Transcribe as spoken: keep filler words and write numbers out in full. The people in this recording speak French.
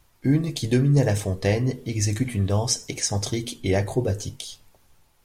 Une qui domina la fontaine exécute une danse excentrique et acrobatique.